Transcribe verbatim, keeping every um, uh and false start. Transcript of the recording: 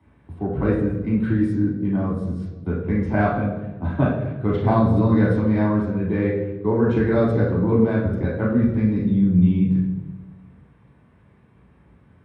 before prices increases, you know, that things happen. Coach Collins has only got so many hours in a day. Go over and check it out. It's got the roadmap. It's got everything that you need